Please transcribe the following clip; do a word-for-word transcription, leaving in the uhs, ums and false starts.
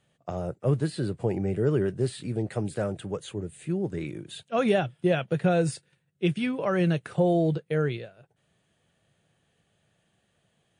Uh, oh, this is a point you made earlier. This even comes down to what sort of fuel they use. Oh, yeah. Yeah, because if you are in a cold area,